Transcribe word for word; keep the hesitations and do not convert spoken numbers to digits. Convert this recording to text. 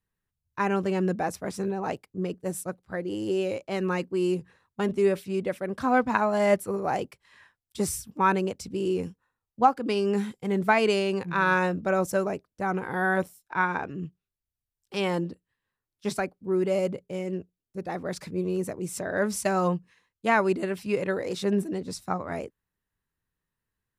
I don't think I'm the best person to, like, make this look pretty, and, like, we went through a few different color palettes, like, just wanting it to be welcoming and inviting, mm-hmm. um, but also, like, down to earth, um, and just, like, rooted in the diverse communities that we serve. So, yeah, we did a few iterations, and it just felt right.